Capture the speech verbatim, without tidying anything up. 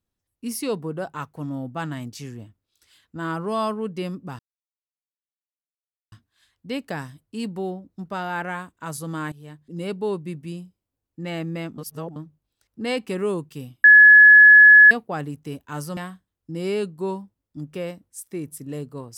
isi obodo akụ na ụba Naịjirịa, na-arụ ọrụ dị mkpa dịka ịbụ mpaghara azụmahịa na ebe obibi na-eme mkpọtụ, na-ekere òkè n'ịkwalite azụmahịa na ego nke steeti Lagos.